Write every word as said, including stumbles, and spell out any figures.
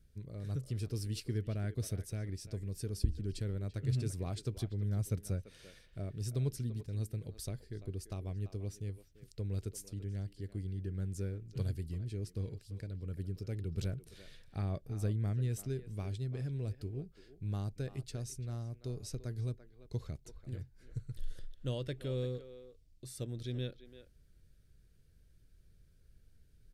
nad tím, že to z výšky vypadá jako srdce a když se to v noci rozsvítí do červena, tak ještě zvlášť to připomíná srdce. Mně se to moc líbí, tenhle ten obsah, jako dostává mě to vlastně v tom letectví do nějaký jako jiný dimenze, to nevidím, že jo, z toho okýnka, nebo nevidím to tak dobře. A zajímá mě, jestli vážně během letu máte i čas na to se takhle kochat. No, tak samozřejmě